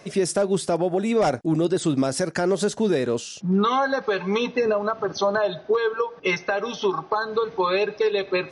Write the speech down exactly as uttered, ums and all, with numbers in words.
Manifiesta Gustavo Bolívar, uno de sus más cercanos escuderos. No le permiten a una persona del pueblo estar usurpando el poder que le pertenece.